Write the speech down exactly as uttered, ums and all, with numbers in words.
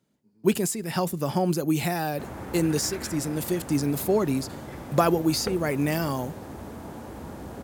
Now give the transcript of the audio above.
We can see the health of the homes that we had in the sixties and the fifties and the forties by what we see right now